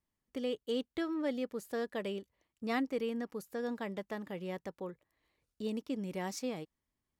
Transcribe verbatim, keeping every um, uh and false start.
ത്തിലെ ഏറ്റവും വലിയ പുസ്തകക്കടയിൽ ഞാൻ തിരയുന്ന പുസ്തകം കണ്ടെത്താൻ കഴിയാത്തപ്പോൾ എനിക്ക് നിരാശയായി.